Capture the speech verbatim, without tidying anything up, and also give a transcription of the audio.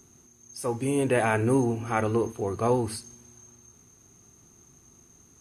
So being that I knew how to look for ghosts,